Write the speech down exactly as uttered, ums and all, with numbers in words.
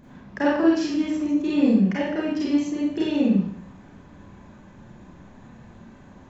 Какой чудесный день, какой чудесный пень.